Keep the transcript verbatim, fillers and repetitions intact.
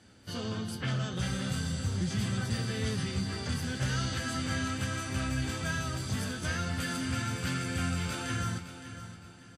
Folks,